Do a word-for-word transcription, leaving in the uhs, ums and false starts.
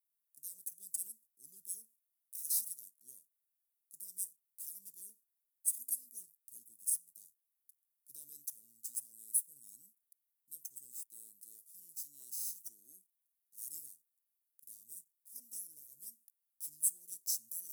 그 다음에 두 번째는 오늘 배울 가시리가 있고요. 그 다음에 다음에 배울 서경별곡이 있습니다. 그 다음엔 정지상의 송인, 그 다음 조선시대 이제 황진이의 시조, 아리랑, 그 다음에 현대에 올라가면 김소월의 진달래